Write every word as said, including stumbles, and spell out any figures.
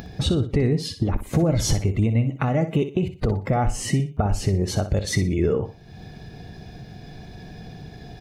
de ustedes, la fuerza que tienen hará que esto casi pase desapercibido.